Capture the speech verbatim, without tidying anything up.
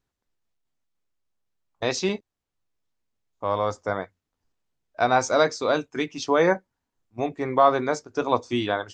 ماشي. خلاص تمام. انا هسألك سؤال تريكي شوية، ممكن بعض الناس بتغلط فيه يعني،